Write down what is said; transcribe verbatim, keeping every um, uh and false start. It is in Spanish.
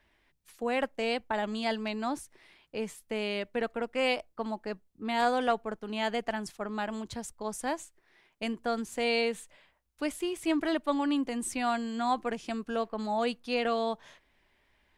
fuerte, para mí al menos, este, pero creo que como que me ha dado la oportunidad de transformar muchas cosas. Entonces, pues sí, siempre le pongo una intención, ¿no? Por ejemplo, como hoy quiero